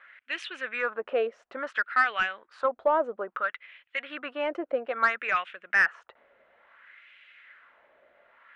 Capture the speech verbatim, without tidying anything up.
This was a view of the case, to Mister Carlyle, so plausibly put that he began to think it might be all for the best.